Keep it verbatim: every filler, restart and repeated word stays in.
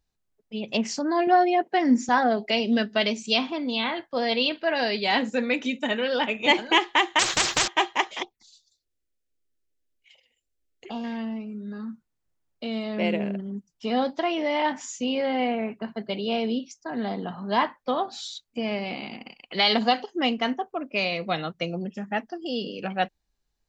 Bien, eso no lo había pensado, ok. Me parecía genial poder ir, pero ya se me quitaron las ganas. Ay, no. Pero Em, ¿qué otra idea así de cafetería he visto? La de los gatos, que la de los gatos me encanta porque, bueno, tengo muchos gatos y los gatos.